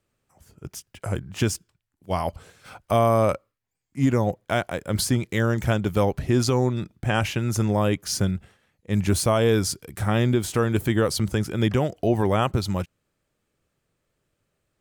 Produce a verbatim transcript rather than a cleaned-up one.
It's uh, just wow. Uh, you know, I, I'm seeing Aaron kind of develop his own passions and likes, and and Josiah is kind of starting to figure out some things, and they don't overlap as much.